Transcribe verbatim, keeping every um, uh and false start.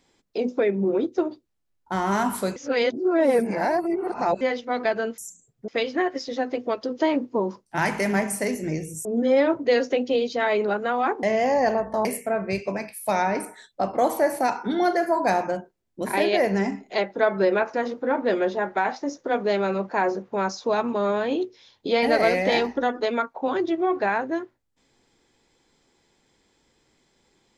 E foi muito. Ah, foi. Isso mesmo, é. Ah, e a advogada não fez nada, isso já tem quanto tempo? Ai, tem mais de seis meses. Meu Deus, tem que ir já ir lá na O A B. É, ela talvez para ver como é que faz para processar uma advogada. Você Aí vê, é, né? é problema atrás de problema. Já basta esse problema, no caso, com a sua mãe, e ainda agora tem um É, problema com a advogada.